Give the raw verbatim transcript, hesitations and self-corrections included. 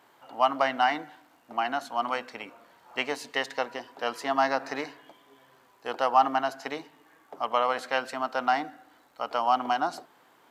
one by nine minus one by three, देखिए इसे test करके, तो एलसीएम आएगा थ्री, तो होता है वन माइनस थ्री और बराबर इसका एलसीएम आता है नाइन, तो आता है वन माइनस